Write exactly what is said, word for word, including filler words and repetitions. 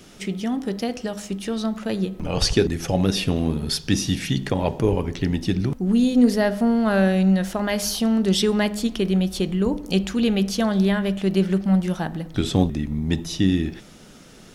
étudiants, peut-être leurs futurs employés. Alors, est-ce qu'il y a des formations spécifiques en rapport avec les métiers de l'eau ? Oui, nous avons une formation de géomatique et des métiers de l'eau et tous les métiers en lien avec le développement durable. Ce sont des métiers